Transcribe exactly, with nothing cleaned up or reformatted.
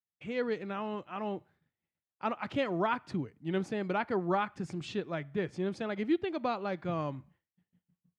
hear it and I don't, I don't, I don't, I can't rock to it. You know what I'm saying? But I could rock to some shit like this. You know what I'm saying? Like if you think about like, um,